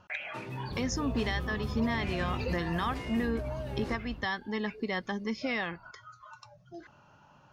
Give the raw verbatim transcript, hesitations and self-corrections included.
Es un pirata originario del North Blue y capitán de los Piratas de Heart.